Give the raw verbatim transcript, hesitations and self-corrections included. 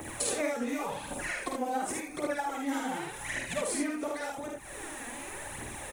Dios, como a las cinco de la mañana, yo siento que la puerta